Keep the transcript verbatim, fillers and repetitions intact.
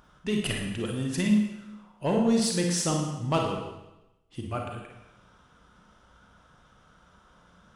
They can't do anything. Always make some muddle, he muttered.